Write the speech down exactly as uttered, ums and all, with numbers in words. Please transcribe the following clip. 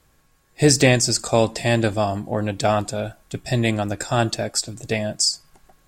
His dance is called Tandavam or Nadanta, depending on the context of the dance.